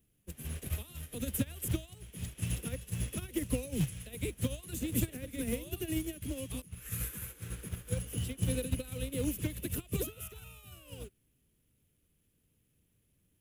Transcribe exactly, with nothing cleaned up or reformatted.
Ah, oder zählt das Goal? Er gibt Goal. Er gibt Goal, der Schiedsrichter hat ihn hinter der Linie gemacht. Schiebt wieder in die blaue Linie, aufgerückt, der Kappel.